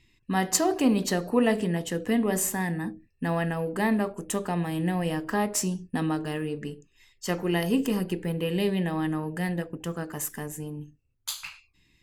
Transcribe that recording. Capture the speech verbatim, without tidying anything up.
Matoke ni chakula kinachopendwa sana na Wana-Uganda kutoka maeneo ya kati na magharibi. Chakula hiki hakipendelewi na Wana-Uganda kutoka kaskazini.